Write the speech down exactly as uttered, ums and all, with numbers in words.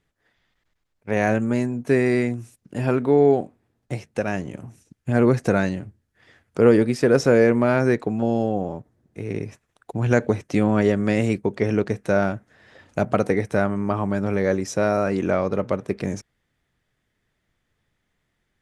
Realmente es algo extraño, es algo extraño. Pero yo quisiera saber más de cómo, eh, cómo es la cuestión allá en México, qué es lo que está, la parte que está más o menos legalizada y la otra parte que...